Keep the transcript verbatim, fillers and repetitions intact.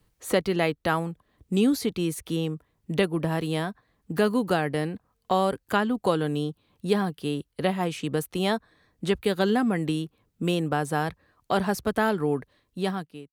satellite town new city scheme ڈگوڈھاریاں، گگو garden اور کالو colony یہاں کی رہائشی بستیاں جبکہ غلہ منڈی، مین بازار اور ہسپتال روڈ یہاں کے